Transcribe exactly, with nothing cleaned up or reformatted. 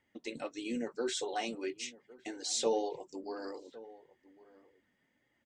of the universal language and the soul of the world.